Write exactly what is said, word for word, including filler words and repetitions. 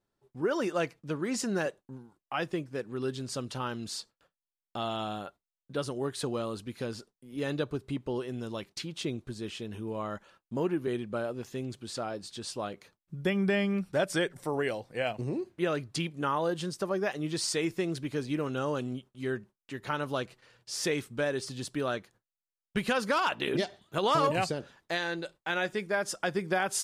really, like, the reason that I think that religion sometimes uh, doesn't work so well is because you end up with people in the, like, teaching position who are motivated by other things besides just, like... Ding, ding. That's it, for real. Yeah. Mm-hmm. Yeah, like, deep knowledge and stuff like that, and you just say things because you don't know, and you're you're kind of, like, safe bet is to just be like, because God, dude. Yeah. Hello. Yeah. And and I think that's I think that's